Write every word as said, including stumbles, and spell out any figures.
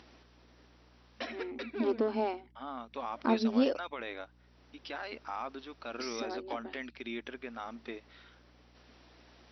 ये तो है। हाँ तो आपको समझना पड़ेगा कि क्या आप जो कर रहे हो एज अ कंटेंट क्रिएटर के नाम पे